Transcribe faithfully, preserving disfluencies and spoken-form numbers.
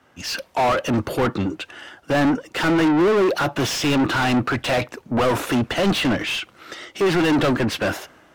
are important, then can they really at the same time protect wealthy pensioners? Here's William Duncan Smith.